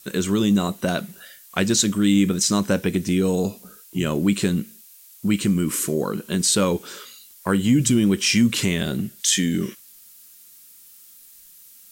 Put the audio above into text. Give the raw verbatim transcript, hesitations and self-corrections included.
is really not that. I disagree, but it's not that big a deal. You know, we can we can move forward. And so, are you doing what you can to